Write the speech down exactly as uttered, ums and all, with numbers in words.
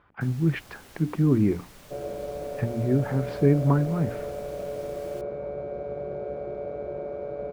I wished to kill you, and you have saved my life.